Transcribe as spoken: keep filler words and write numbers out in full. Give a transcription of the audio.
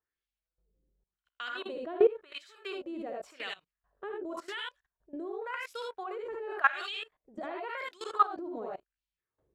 আমি বেকারির পেছন দিক দিয়ে যাচ্ছিলাম আর বুঝলাম নোংরা স্তূপ পড়ে থাকার কারণে জায়গাটা দুর্গন্ধময়।